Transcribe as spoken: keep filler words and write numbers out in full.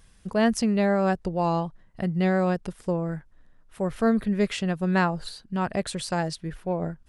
glancing narrow at the wall and narrow at the floor, for firm conviction of a mouse not exercised before.